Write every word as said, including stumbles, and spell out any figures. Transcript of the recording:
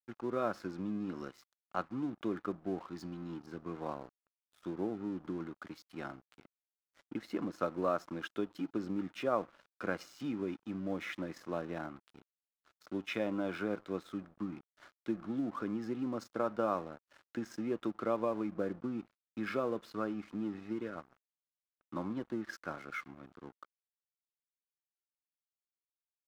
Сколько раз изменилось, одну только Бог изменить забывал — суровую долю крестьянки. И все мы согласны, что тип измельчал красивой и мощной славянки. Случайная жертва судьбы, ты глухо, незримо страдала, ты свету кровавой борьбы и жалоб своих не вверяла. Но мне ты их скажешь, мой друг.